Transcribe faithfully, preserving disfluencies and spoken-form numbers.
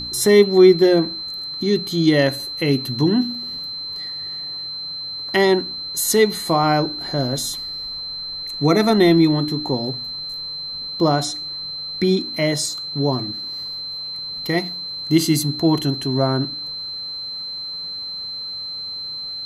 save with uh, U T F eight boom and save file as whatever name you want to call plus P S one. Okay, this is important to run